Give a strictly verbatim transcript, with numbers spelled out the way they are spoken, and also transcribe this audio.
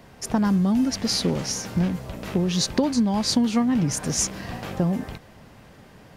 Está na mão das pessoas, né? Hoje todos nós somos jornalistas. Então,